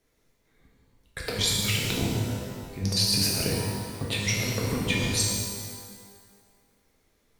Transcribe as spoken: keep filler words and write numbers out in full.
Ktoś zszedł, więc Cezary pocieszony powrócił.